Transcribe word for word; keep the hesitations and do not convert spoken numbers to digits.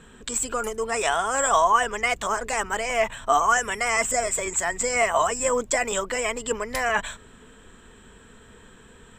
किसी को नहीं दूंगा यार। ओए मन्ना थोर का हमारे, ओए मन्ना ऐसे वैसे इंसान से, ओए ये ऊंचा नहीं होगा यानी कि मन्ना